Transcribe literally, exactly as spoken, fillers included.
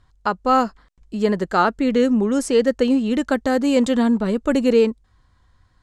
அப்பா, எனது காப்பீடு முழு சேதத்தையும் ஈடுகட்டாது என்று நான் பயப்படுகிறேன்.